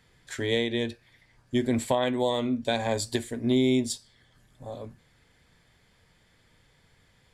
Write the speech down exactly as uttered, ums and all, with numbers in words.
created. You can find one that has different needs. Uh,